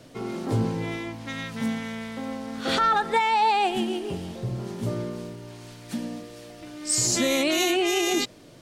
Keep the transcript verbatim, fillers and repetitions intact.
Holiday. Sing.